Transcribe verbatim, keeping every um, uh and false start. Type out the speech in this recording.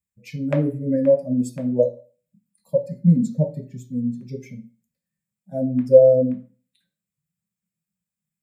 Many of you may not understand what Coptic means. Coptic just means Egyptian. And um,